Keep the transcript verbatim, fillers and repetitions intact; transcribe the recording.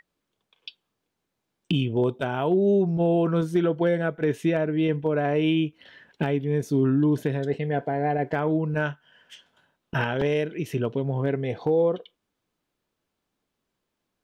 y bota humo, no sé si lo pueden apreciar bien por ahí. Ahí tiene sus luces, déjenme apagar acá una, a ver, y si lo podemos ver mejor.